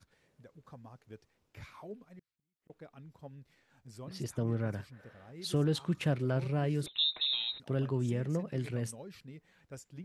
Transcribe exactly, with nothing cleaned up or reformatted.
In der Uckermark wird kaum eine Schneeflocke ankommen. Sí, está muy rara. Solo escuchar las radios por el gobierno, el resto.